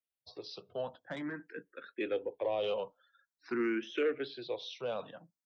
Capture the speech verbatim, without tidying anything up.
the support payment, اختي لبقرايو through Services Australia.